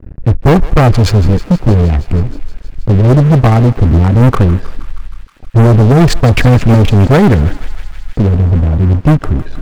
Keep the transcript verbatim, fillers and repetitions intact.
If both processes are equally active, the weight of the body could not increase, and were the waste by transformation greater, the weight of the body would decrease.